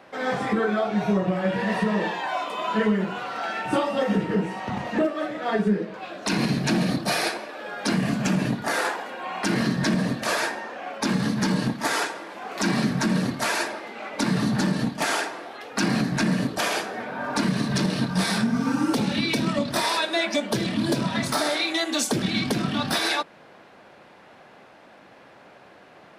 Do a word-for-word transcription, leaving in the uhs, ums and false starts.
I've actually heard it out before, but I think it's dope. Anyway, sounds like this. You don't recognize it.